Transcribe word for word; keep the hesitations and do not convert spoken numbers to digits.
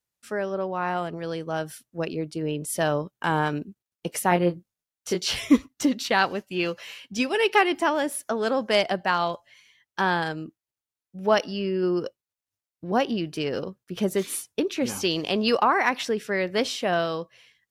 for a little while and really love what you're doing. So um, excited to ch- to chat with you. Do you want to kind of tell us a little bit about um, what you what you do? Because it's interesting. Yeah. And you are actually, for this show,